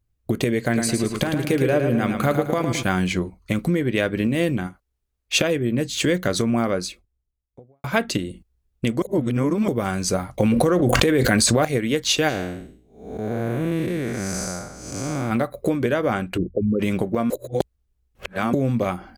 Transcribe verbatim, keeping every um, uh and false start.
gutebekanisiibwe kutandika ebiro abiri na mukaaga kwa mushanju enkumi ibiri abiri n'ena shaaha ibiri n'ekicweka z'omwabazyo. Hati nigwo gugino orumubanza omukoro gukutebeekanisibwa aheeru y'ekishaaha anga kukumbira abantu omu muringo gw'amakumba